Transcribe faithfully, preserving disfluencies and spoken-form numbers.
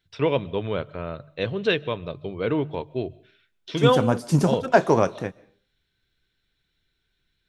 들어가면 너무 약간 애 혼자 있고 하면 나 너무 외로울 것 같고 두 진짜 명, 맞아. 진짜 어, 허전할 것 같아.